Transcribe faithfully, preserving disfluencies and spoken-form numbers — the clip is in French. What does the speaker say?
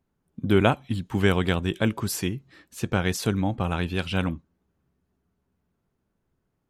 De là, ils pouvaient regarder Alcocer, séparé seulement par la rivière Jalón.